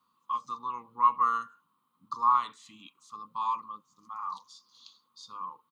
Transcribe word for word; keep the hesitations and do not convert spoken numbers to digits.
of the little rubber glide feet for the bottom of the mouth. So